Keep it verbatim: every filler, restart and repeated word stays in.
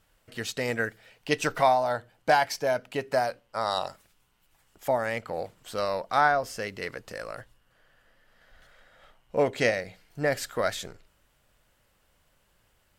your standard, get your collar, back step, get that uh, far ankle. So I'll say David Taylor. Okay, next question.